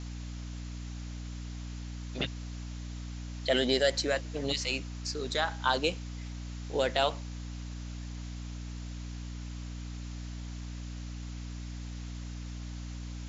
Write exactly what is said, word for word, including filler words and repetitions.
चलो ये तो अच्छी बात है, मुझे सही सोचा। आगे वो हटाओ।